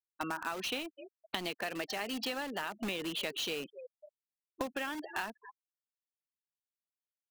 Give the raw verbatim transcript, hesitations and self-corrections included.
આમાં આવશે અને કર્મચારી જેવા લાભ મેળવી શકશે. ઉપરાંત આ